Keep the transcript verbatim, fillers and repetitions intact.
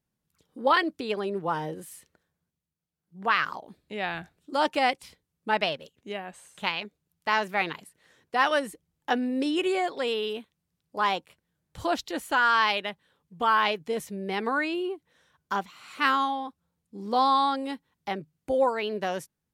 One feeling was, wow. Yeah. Look at my baby. Yes. Okay. That was very nice. That was immediately, like, pushed aside by this memory of how long and boring those